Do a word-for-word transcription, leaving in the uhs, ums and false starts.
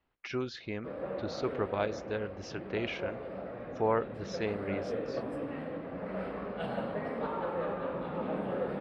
chose him to supervise their dissertation for the same reasons.